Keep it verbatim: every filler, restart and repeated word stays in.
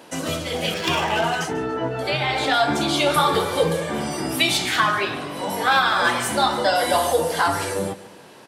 Today I shall teach you how to cook fish curry. Ah, it's not the your whole curry.